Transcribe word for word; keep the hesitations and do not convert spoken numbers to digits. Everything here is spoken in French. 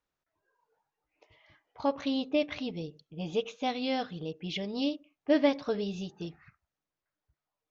Propriété privée, les extérieurs et les pigeonniers peuvent être visités.